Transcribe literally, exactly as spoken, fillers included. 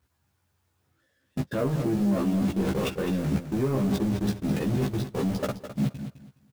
Die Tauben waren nicht etwa streng wie früher und sind bis zum Ende des Sommers aktiv.